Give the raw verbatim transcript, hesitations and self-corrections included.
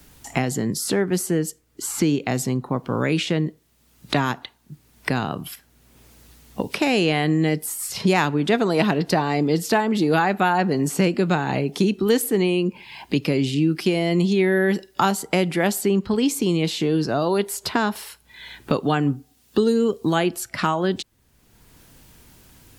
as in services, C as in corporation, dot gov. Okay, and it's, yeah, we're definitely out of time. It's time to high five and say goodbye. Keep listening because you can hear us addressing policing issues. Oh, it's tough. But when Blue Lights College